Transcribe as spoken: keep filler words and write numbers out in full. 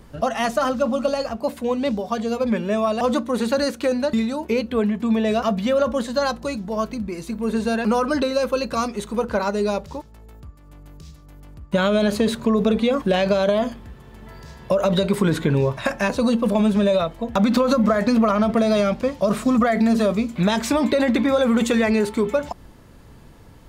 और ऐसा हल्का फुल्का लैग आपको फोन में बहुत जगह पे मिलने वाला है। और जो प्रोसेसर है इसके अंदर Helio एट ट्वेंटी टू मिलेगा। अब ये वाला प्रोसेसर आपको एक बहुत ही बेसिक प्रोसेसर है, नॉर्मल डेली लाइफ वाले काम इसके ऊपर करा देगा आपको। यहाँ मैंने से स्क्रॉल ऊपर किया, लैग आ रहा है और अब जाके फुल स्क्रीन हुआ। ऐसा कुछ परफॉर्मेंस मिलेगा आपको। अभी थोड़ा सा ब्राइटनेस बढ़ाना पड़ेगा यहाँ पे और फुल ब्राइटनेस है, अभी मैक्सिमम टेन एटी पी वाले वीडियो चल जाएंगे इसके ऊपर।